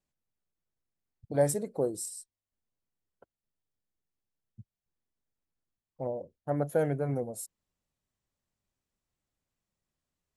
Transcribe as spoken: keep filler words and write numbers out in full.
العسيري كويس. اه محمد فهمي ده الممثل.